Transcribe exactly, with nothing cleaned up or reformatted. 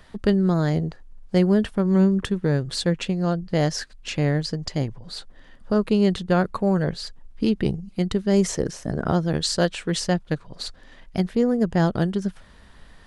open mind, they went from room to room, searching on desks, chairs, and tables, poking into dark corners, peeping into vases and other such receptacles, and feeling about under the